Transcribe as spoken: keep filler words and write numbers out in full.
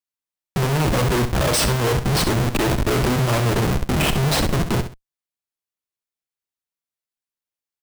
Any other passing weapons would give further minor implications of the